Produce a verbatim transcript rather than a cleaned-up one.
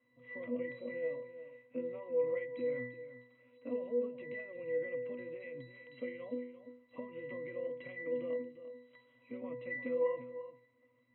front, let me point it out. There's another one right there. That'll hold it together when you're going to put it in, so you don't, hoses don't get all tangled up. You don't want to take that off.